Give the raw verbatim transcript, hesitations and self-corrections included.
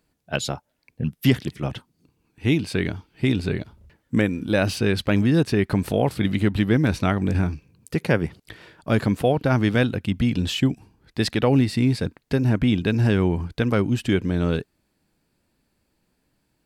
Altså, den er virkelig flot. Helt sikkert, helt sikkert. Men lad os uh, springe videre til komfort, fordi vi kan blive ved med at snakke om det her. Det kan vi. Og i komfort, der har vi valgt at give bilen syv. Det skal dog lige siges, at den her bil, den, havde jo, den var jo udstyret med noget